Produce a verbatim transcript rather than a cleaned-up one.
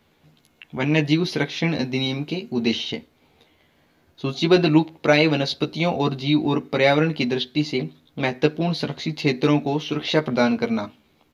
वन्यजीव संरक्षण अधिनियम के उद्देश्य। सूचीबद्ध लुप्त प्राय वनस्पतियों और जीव और पर्यावरण की दृष्टि से महत्वपूर्ण संरक्षित क्षेत्रों को सुरक्षा प्रदान करना।